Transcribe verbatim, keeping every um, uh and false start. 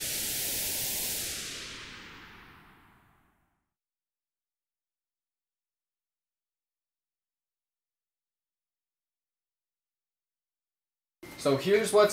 So here's what's